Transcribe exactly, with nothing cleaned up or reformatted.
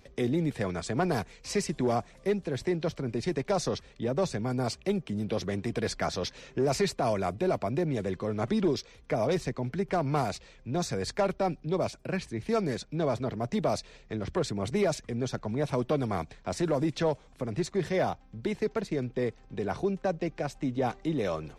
El índice a una semana se sitúa en trescientos treinta y siete casos y a dos semanas en quinientos veintitrés casos. La sexta ola de la pandemia del coronavirus cada vez se complica más. No se descartan nuevas restricciones, nuevas normativas en los próximos días en nuestra comunidad autónoma. Así lo ha dicho Francisco Igea, vicepresidente de la Junta de Castilla y León.